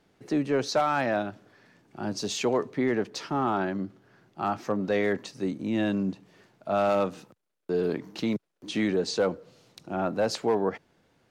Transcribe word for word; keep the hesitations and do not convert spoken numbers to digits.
Through Josiah, uh, it's a short period of time uh, from there to the end of the kingdom of Judah. So uh, that's where we're